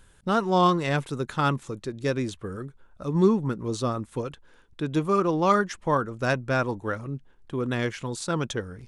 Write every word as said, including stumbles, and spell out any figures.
Not long after the conflict at Gettysburg, a movement was on foot to devote a large part of that battleground to a national cemetery.